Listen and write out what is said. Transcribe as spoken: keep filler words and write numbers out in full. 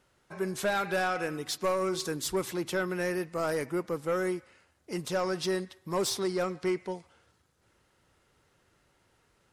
Been found out and exposed and swiftly terminated by a group of very intelligent, mostly young people